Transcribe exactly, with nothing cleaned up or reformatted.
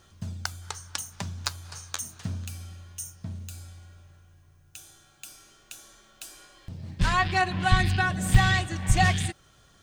I've got a blind spot the size of Texas.